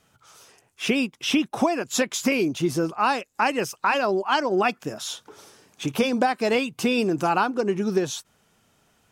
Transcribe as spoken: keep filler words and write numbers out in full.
She she quit at sixteen. She says, I, I just I don't I don't like this. She came back at eighteen and thought, I'm going to do this